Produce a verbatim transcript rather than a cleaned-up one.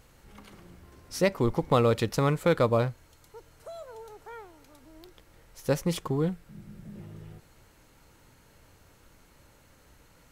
Sehr cool. Guck mal, Leute, jetzt haben wir einen Völkerball. Ist das nicht cool?